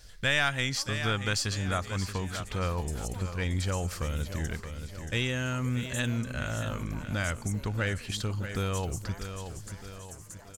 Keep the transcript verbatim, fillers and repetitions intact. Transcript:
Nee, ja, Hees. Het uh, beste is inderdaad gewoon die focus op de, op de training zelf uh, natuurlijk. Hey, um, en um, nou ja, kom ik toch eventjes terug op de... Op de